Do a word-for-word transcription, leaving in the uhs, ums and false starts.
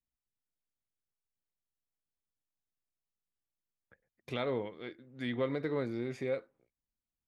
Claro, eh, igualmente como yo decía.